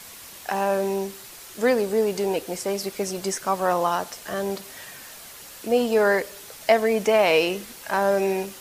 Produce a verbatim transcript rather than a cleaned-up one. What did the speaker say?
um, really, really do make mistakes because you discover a lot. And may your every day um,